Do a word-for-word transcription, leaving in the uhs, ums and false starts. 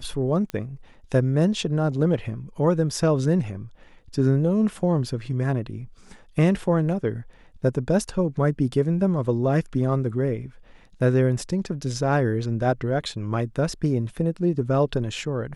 for one thing, that men should not limit him, or themselves in him, to the known forms of humanity, and for another, that the best hope might be given them of a life beyond the grave, that their instinctive desires in that direction might thus be infinitely developed and assured,